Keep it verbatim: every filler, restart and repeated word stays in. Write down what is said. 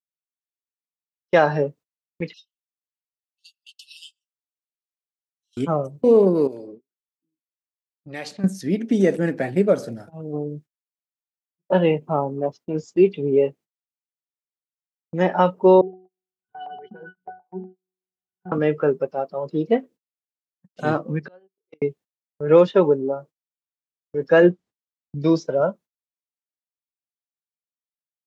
क्या है? मिठ ये हाँ। तो नेशनल स्वीट भी है, तो मैंने पहली बार सुना। हुँ। अरे हाँ, नेशनल स्वीट भी है। मैं आपको अ, विकल्प बताऊँ? हाँ, मैं विकल्प बताता हूँ, ठीक है? अ, ठीक। विकल्प ए रसोगुल्ला, विकल्प दूसरा